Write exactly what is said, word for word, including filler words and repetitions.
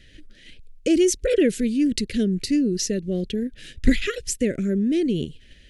"It is better for you to come too," said Walter. "Perhaps there are many."